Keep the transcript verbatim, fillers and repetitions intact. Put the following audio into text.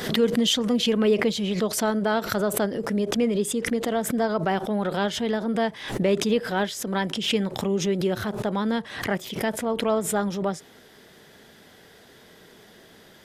төртінші жылдың жиырма екінші желтоқсанындағы Қазақстан үкіметі мен Ресей үкіметі арасындағы Байқоңыр ғарыш айлағында бәйтерек ғарыш зымыран кешенін құру жөніндегі хаттаманы ратификациялау туралы заң жобасы